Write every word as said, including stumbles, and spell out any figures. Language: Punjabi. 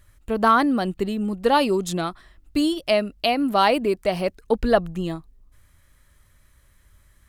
ਪ੍ਰਧਾਨ ਮੰਤਰੀ ਮੁਦਰਾ ਯੋਜਨਾ ਪੀਐੱਮਐੱਮਵਾਈ ਦੇ ਤਹਿਤ ਉਪਲਬਧੀਆਂ